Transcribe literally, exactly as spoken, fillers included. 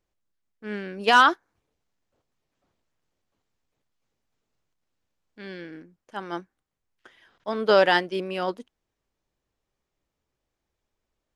Hmm, ya. Hmm, tamam. Onu da öğrendiğim iyi oldu.